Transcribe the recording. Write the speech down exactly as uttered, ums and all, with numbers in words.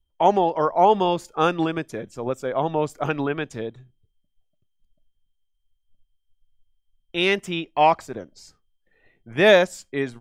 almost or almost unlimited. So let's say almost unlimited antioxidants. This is